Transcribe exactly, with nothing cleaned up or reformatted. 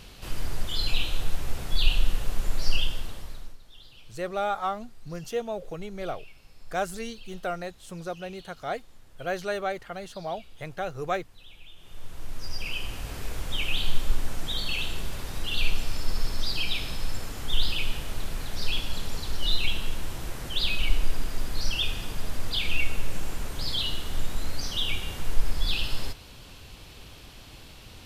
जेब्ला आं मोनसे मावख'नि मेलाव गाज्रि इन्टारनेट सुंजाबनायनि थाखाय रायज्लायबाय थानाय समाव हेंथा होबाय